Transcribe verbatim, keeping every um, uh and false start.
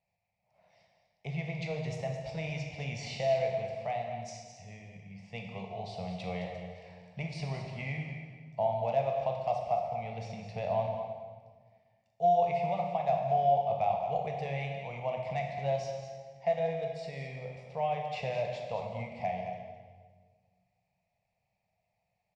If you've enjoyed this, then please, please share it with friends who you think will also enjoy it. Leave us a review on whatever podcast platform you're listening to it on. Or if you want to find out more about what we're doing, or you want to connect with us, head over to thrive church dot U K.